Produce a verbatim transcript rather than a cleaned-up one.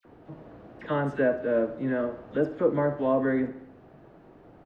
concept of, you know, let's put Mark Wahlberg